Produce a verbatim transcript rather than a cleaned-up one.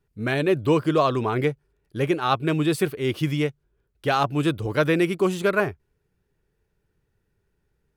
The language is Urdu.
میں نے دو کلو آلو مانگے لیکن آپ نے مجھے صرف ایک ہی دیے۔ کیا آپ مجھے دھوکہ دینے کی کوشش کر رہے ہیں؟